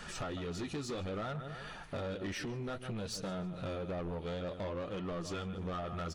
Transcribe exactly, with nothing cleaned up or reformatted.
فیاضی که ظاهرا ایشون نتونستن در واقع آراء لازم و نظر